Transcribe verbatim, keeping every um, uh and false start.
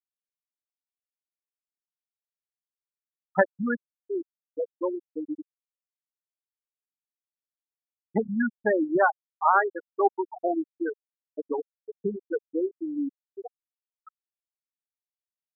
Have you experienced what God can do? Can you say, yes, I am filled with the Holy Spirit, and the things that they need?